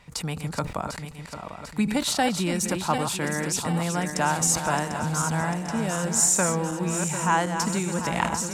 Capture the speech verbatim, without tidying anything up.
to make a cookbook. We pitched ideas to publishers, and they liked us, but not our ideas, so we had to do what they asked.